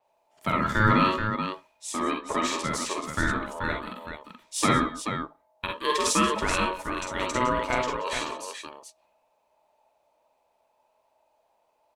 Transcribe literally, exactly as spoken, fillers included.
Verheulen, Sir Process of Verheulen, Sir, Sir, and it is not proud for its regular casual.